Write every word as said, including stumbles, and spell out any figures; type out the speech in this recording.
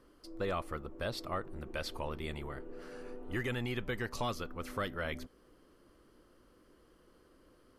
They offer the best art and the best quality anywhere. You're going to need a bigger closet with Fright Rags.